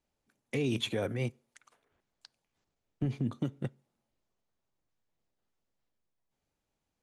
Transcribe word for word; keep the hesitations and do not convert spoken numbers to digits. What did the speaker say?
H got me.